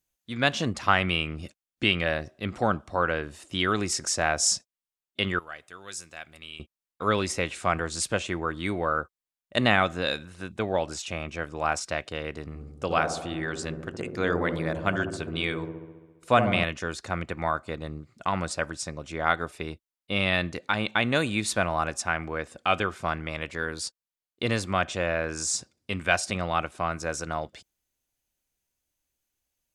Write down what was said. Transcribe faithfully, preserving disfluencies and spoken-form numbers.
You mentioned timing being an important part of the early success. And you're right, there wasn't that many early stage funders, especially where you were. And now the, the, the world has changed over the last decade and the last few years, in particular, when you had hundreds of new fund managers coming to market in almost every single geography. And I, I know you've spent a lot of time with other fund managers in as much as investing a lot of funds as an L P